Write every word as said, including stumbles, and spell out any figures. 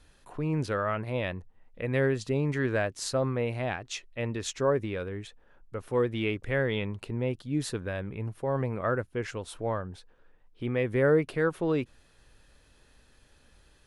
queens are on hand, and there is danger that some may hatch and destroy the others before the Aparian can make use of them in forming artificial swarms. He may very carefully